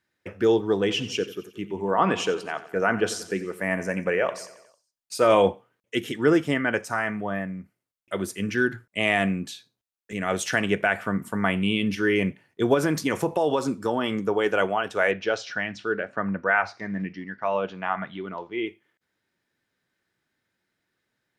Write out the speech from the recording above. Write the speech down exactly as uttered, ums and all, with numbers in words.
build relationships with the people who are on the shows now, because I'm just as big of a fan as anybody else. So it really came at a time when I was injured, and you know, I was trying to get back from from my knee injury, and it wasn't, you know, football wasn't going the way that I wanted to. I had just transferred from Nebraska and then to junior college, and now I'm at U N L V.